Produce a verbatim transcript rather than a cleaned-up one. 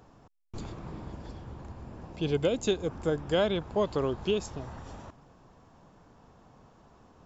передайте это гарри поттеру песня